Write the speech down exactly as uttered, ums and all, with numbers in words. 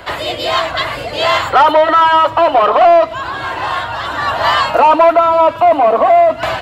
রামনাথ অমর হোক, রামনাথ অমর হোক।